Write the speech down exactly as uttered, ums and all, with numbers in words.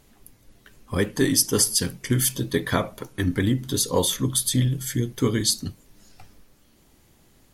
Heute ist das zerklüftete Kap ein beliebtes Ausflugsziel für Touristen.